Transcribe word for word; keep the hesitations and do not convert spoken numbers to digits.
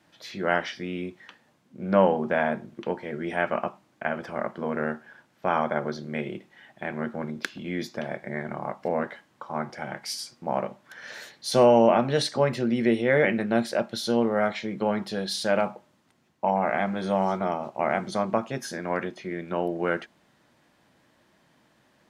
to actually know that, okay, we have an up avatar uploader file that was made, and we're going to use that in our org contacts model. So I'm just going to leave it here. In the next episode, we're actually going to set up our Amazon uh, our Amazon buckets in order to know where to